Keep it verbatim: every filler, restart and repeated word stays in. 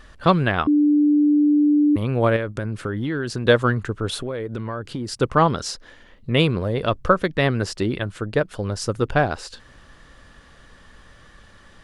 Come now. What I have been for years endeavoring to persuade the Marquise to promise, namely, a perfect amnesty and forgetfulness of the past.